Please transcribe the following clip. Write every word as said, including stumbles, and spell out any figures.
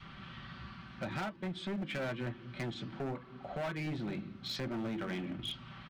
The Heartbeat Supercharger can support quite easily seven litre engines.